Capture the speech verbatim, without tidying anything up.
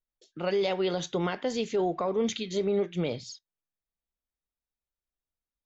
Ratlleu-hi les tomates i feu-ho coure uns quinze minuts més.